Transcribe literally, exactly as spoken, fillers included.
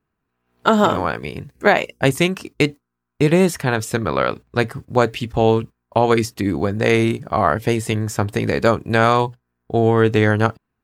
Uh-huh. You know what I mean? Right. I think it it is kind of similar, like what people always do when they are facing something they don't know or they are not